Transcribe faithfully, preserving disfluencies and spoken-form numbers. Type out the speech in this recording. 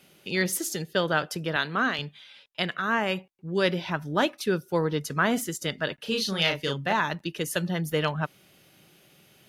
your assistant filled out to get on mine. And I would have liked to have forwarded to my assistant, but occasionally I feel bad because sometimes they don't have